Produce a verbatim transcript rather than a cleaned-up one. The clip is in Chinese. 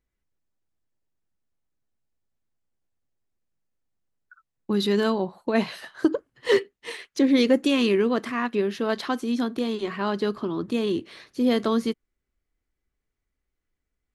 我觉得我会。就是一个电影，如果它比如说超级英雄电影，还有就恐龙电影这些东西